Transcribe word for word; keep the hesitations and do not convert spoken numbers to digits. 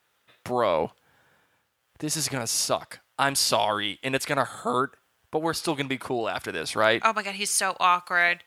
bro, this is going to suck. I'm sorry. And it's going to hurt, but we're still going to be cool after this, right? Oh, my God. He's so awkward.